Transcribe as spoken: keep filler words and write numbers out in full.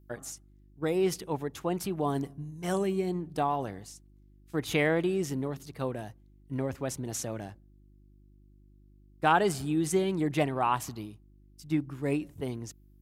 raised over twenty-one million dollars for charities in North Dakota and Northwest Minnesota. God is using your generosity to do great things